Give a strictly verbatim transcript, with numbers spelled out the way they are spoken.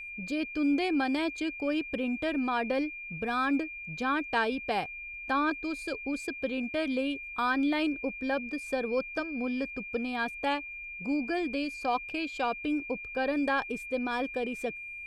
जे तुं'दे मनै च कोई प्रिंटर माडल, ब्रांड जां टाइप ऐ, तां तुस उस प्रिंटर लेई आनलाइन उपलब्ध सर्वोत्तम मुल्ल तुप्पने आस्तै गूगल दे सौखे शापिंग उपकरण दा इस्तेमाल करी सकदे ओ।